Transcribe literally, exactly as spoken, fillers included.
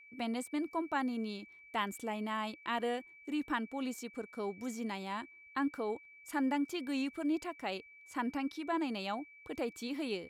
Management कम्पानिनि दानस्लायनाय आरो refund पलिसिफोरखौ बुजिनाया आंखौ सानदांथि गैयैफोरनि थाखाय सानथांखि बानायनायाव फोथायथि होयो।